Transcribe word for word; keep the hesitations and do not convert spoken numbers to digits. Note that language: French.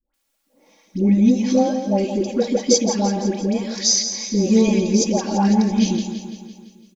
Le livre a été orchestré par Robert Wiertz et réalisé par Alain Duby.